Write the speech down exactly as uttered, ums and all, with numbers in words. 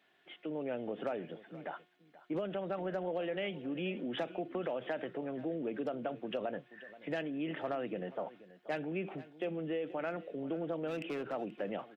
시도 논의한 것으로 알려졌습니다. 이번 정상회담과 관련해 유리 우샤코프 러시아 대통령궁 외교담당 보좌관은 지난 이 일 전화회견에서 양국이 국제 문제에 관한 공동성명을 계획하고 있다며